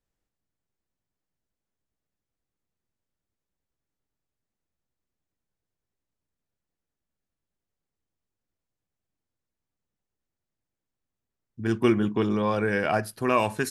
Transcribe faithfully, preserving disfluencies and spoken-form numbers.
बिल्कुल बिल्कुल। और आज थोड़ा ऑफिस